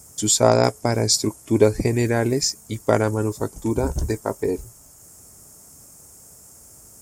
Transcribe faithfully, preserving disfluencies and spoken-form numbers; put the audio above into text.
Es usada para estructuras generales y para manufactura de papel.